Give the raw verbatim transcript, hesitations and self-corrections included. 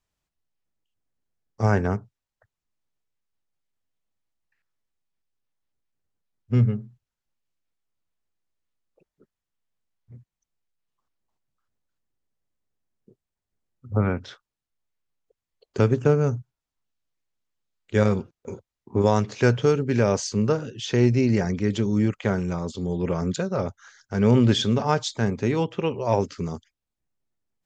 Aynen. Hı hı. Evet. Tabii tabii. Ya vantilatör bile aslında şey değil yani gece uyurken lazım olur anca da. Hani onun dışında aç tenteyi otur altına.